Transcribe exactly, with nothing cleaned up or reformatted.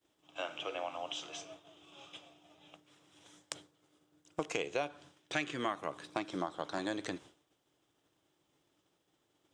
um, to anyone who wants to listen. Okay, that. Thank you, Mark Rock. Thank you, Mark Rock. I'm going to continue.